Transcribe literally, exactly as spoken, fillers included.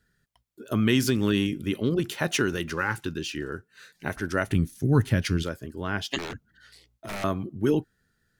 amazingly, the only catcher they drafted this year, after drafting four catchers, I think last year, um, Will